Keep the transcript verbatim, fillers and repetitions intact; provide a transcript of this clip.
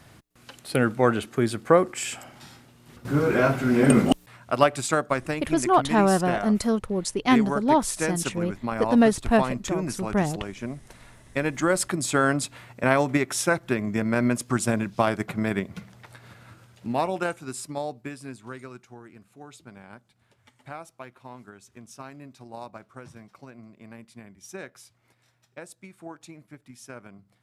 Senator Borges, please approach. Good afternoon. I'd like to start by thanking the committee staff. It was not, however, until towards the end of the last century that the most perfect dogs were bred. And address concerns, and I will be accepting the amendments presented by the committee. Modeled after the Small Business Regulatory Enforcement Act, passed by Congress and signed into law by President Clinton in nineteen ninety-six, S B fourteen fifty-seven